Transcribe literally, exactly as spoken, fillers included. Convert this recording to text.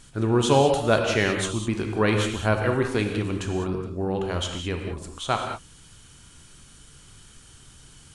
And the result of that chance would be that Grace would have everything given to her that the world has to give worth accepting.